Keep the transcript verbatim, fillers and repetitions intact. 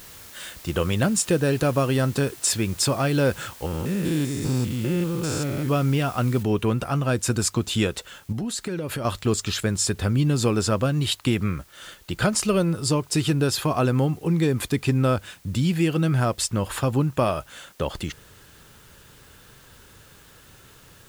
Die Dominanz der Delta-Variante zwingt zur Eile und über mehr Angebote und Anreize diskutiert. Bußgelder für achtlos geschwänzte Termine soll es aber nicht geben. Die Kanzlerin sorgt sich indes vor allem um ungeimpfte Kinder, die wären im Herbst noch verwundbar. Doch die